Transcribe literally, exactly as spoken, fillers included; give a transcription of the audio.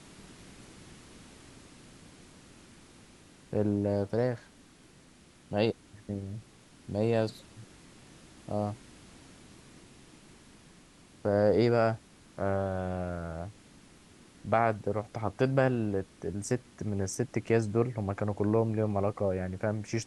الفراخ. ما هي ما هي اه فايه بقى. آه بعد رحت حطيت بقى ال- الست من الست اكياس دول، هما كانوا كلهم ليهم علاقة يعني، فاهم، شيش